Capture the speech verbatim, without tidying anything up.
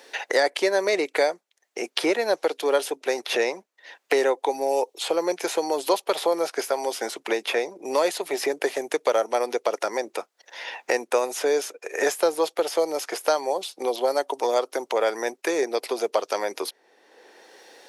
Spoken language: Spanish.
Eh, Aquí en América eh, quieren aperturar supply chain, pero como solamente somos dos personas que estamos en supply chain, no hay suficiente gente para armar un departamento. Entonces, estas dos personas que estamos nos van a acomodar temporalmente en otros departamentos.